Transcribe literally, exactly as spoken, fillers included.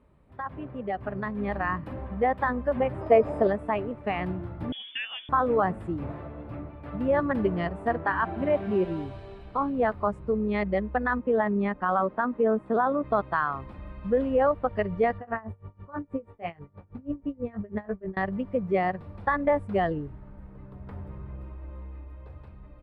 tapi tidak pernah nyerah. Datang ke backstage selesai event, evaluasi. Dia mendengar serta upgrade diri. Oh ya, kostumnya dan penampilannya kalau tampil selalu total. Beliau pekerja keras, konsisten. Mimpinya benar-benar dikejar, tanda sekali.